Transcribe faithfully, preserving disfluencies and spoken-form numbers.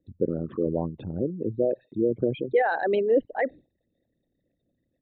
It's been around for a long time. Is that your impression? Yeah, I mean, this, I